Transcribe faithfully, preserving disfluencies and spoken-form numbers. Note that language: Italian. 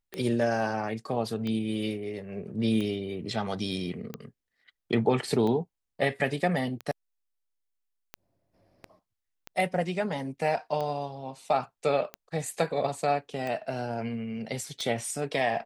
il il coso di mhmm, di diciamo di mhmm, il walkthrough e praticamente e praticamente ho fatto questa cosa che, ehm, è successo che